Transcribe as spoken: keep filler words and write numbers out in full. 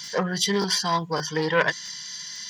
original song was later